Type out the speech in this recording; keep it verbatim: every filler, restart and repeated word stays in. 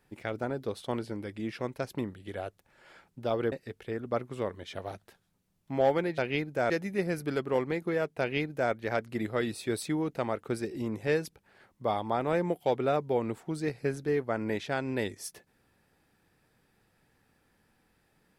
کردن داستان زندگیشان تصمیم بگیرد. دور اپریل برگزار می شود. معاون تغییر در جدید حزب لیبرال می گوید تغییر در جهتگیری های سیاسی و تمرکز این حزب به معنای مقابله با نفوذ حزب ون نیشن نیست.